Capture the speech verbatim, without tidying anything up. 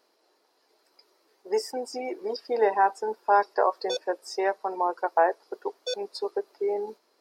Wissen Sie, wie viele Herzinfarkte auf den Verzehr von Molkereiprodukten zurückgehen?